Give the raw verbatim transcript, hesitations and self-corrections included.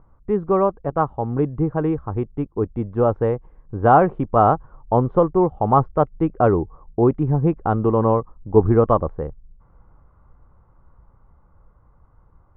ছত্তীশগড়ত এটা সমৃদ্ধিশালী সাহিত্যিক ঐতিহ্য আছে, যাৰ শিপা অঞ্চলটোৰ সমাজতাত্ত্বিক আৰু ঐতিহাসিক আন্দোলনৰ গভীৰতাত আছে।